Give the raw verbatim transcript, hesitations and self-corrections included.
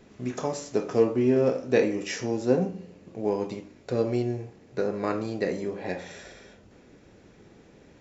because the career that you chosen will determine the money that you have